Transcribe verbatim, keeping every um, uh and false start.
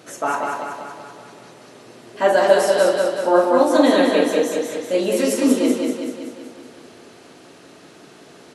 Spot has a host of peripherals and interfaces that users can use